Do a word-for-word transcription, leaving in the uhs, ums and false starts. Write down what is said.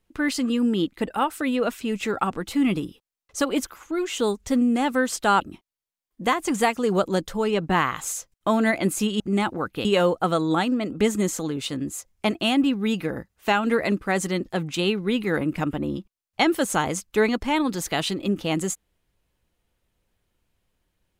person you meet could offer you a future opportunity, so it's crucial to never stop. That's exactly what LaToya Bass, owner and C E O networking of Alignment Business Solutions, and Andy Rieger, founder and president of J. Rieger and Company, emphasized during a panel discussion in Kansas.